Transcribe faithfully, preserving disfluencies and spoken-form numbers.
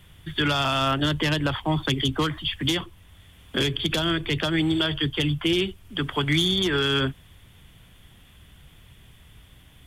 de, la, de l'intérêt de la France agricole, si je peux dire, euh, qui, est quand même, qui a quand même une image de qualité, de produits. Euh,